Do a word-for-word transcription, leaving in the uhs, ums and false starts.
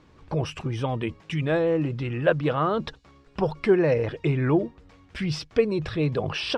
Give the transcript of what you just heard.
construisant des tunnels et des labyrinthes pour que l'air et l'eau puissent pénétrer dans chaque